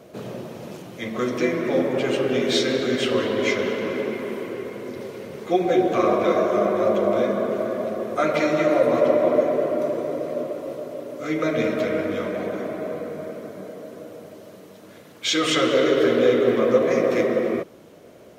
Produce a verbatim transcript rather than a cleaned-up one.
In quel tempo Gesù disse ai suoi discepoli: come il Padre ha amato me, anche io ho amato voi. Rimanete nel mio amore. Se osserverete i miei comandamenti,